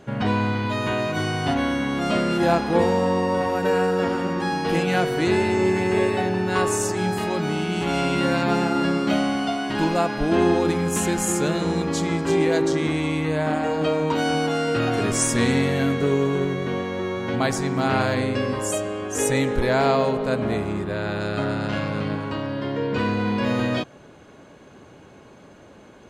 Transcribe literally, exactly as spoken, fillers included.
E agora quem a vê na sinfonia do labor incessante dia a dia, crescendo mais e mais, sempre altaneira.